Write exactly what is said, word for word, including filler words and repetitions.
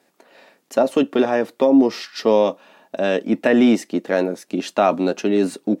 Ця суть полягає в тому, що італійський тренерський штаб на чолі з